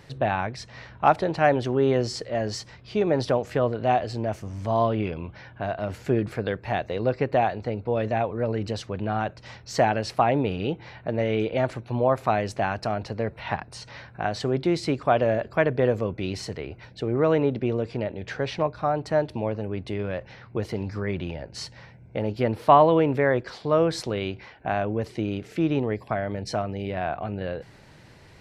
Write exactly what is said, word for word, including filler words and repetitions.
bags. Oftentimes we as, as humans don't feel that that is enough volume uh, of food for their pet. They look at that and think, boy, that really just would not satisfy me, and they anthropomorphize that onto their pets. Uh, so we do see quite a, quite a bit of obesity. So we really need to be looking at nutritional content more than we do it with ingredients. And again, following very closely uh, with the feeding requirements on the, uh, on the